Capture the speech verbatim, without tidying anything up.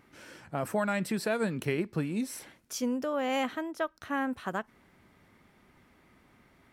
Uh, four nine two seven, Kate, please. 진도의 한적한 바닷가